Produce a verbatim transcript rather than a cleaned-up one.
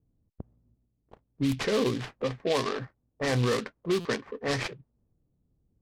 He chose the former and wrote Blueprint for Action.